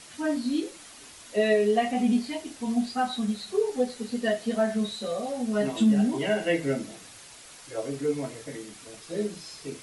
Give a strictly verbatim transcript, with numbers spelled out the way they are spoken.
choisi euh, l'académicien qui prononcera son discours, ou est-ce que c'est un tirage au sort, ou un tour? Il y a un règlement. Le règlement de l'Académie française, c'est